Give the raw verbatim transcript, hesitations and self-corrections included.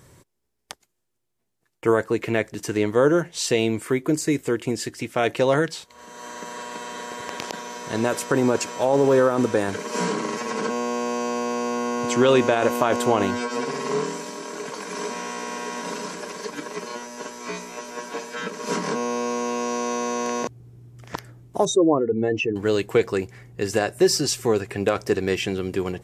Directly connected to the inverter, same frequency, thirteen sixty-five kilohertz. And that's pretty much all the way around the band. It's really bad at five twenty. Also wanted to mention really quickly is that this is for the conducted emissions. I'm doing a